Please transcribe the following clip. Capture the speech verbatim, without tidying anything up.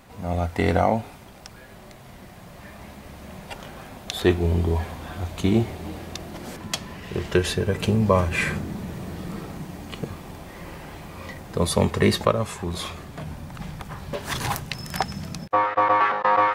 na lateral, segundo aqui e o terceiro aqui embaixo. Aqui. Então são três parafusos.